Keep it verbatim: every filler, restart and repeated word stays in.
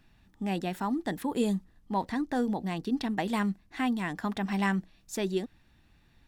Ngày giải phóng tỉnh Phú Yên, một tháng tư một nghìn chín trăm bảy mươi lăm đến hai nghìn không trăm hai mươi lăm sẽ diễn